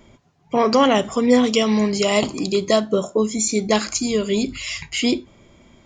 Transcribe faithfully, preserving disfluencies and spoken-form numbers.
Pendant la Première Guerre mondiale, il est d'abord officier d'artillerie, puis